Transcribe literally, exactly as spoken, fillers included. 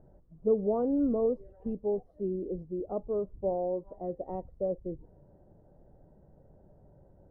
The one most people see is the Upper Falls as access is